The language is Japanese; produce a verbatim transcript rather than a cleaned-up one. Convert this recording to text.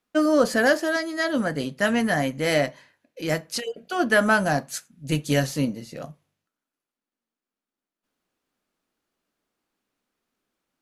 をサラサラになるまで炒めないでやっちゃうとダマがつできやすいんですよ。